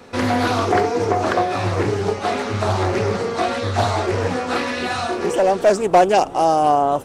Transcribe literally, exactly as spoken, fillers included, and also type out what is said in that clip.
Salam Fest ni banyak uh,